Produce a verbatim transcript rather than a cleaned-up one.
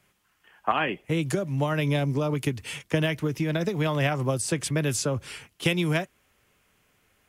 Hi. Hey, good morning. I'm glad we could connect with you. And I think we only have about six minutes. So can you... Ha-